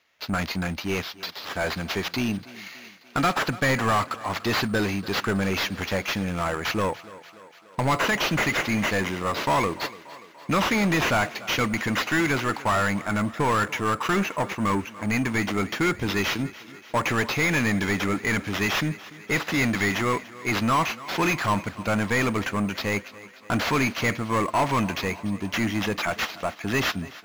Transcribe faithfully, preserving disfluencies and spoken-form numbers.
nineteen ninety-eight to two thousand fifteen, and that's the bedrock of disability discrimination protection in Irish law. And what Section sixteen says is as follows: nothing in this Act shall be construed as requiring an employer to recruit or promote an individual to a position or to retain an individual in a position if the individual is not fully competent and available to undertake and fully capable of undertaking the duties attached to that position.